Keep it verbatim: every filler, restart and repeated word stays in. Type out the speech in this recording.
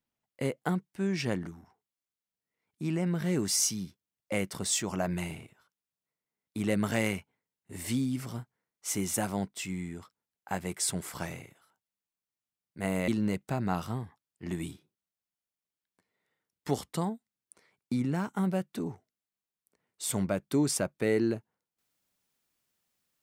est un peu jaloux. Il aimerait aussi être sur la mer. Il aimerait vivre ses aventures avec son frère. Mais il n'est pas marin, lui. Pourtant, il a un bateau. Son bateau s'appelle